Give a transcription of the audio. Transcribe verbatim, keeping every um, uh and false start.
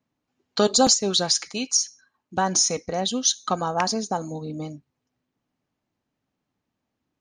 Tots els seus escrits van ser presos com a bases del moviment.